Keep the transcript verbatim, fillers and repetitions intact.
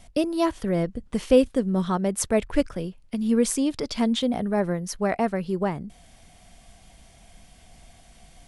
In Yathrib, the faith of Muhammad spread quickly, and he received attention and reverence wherever he went.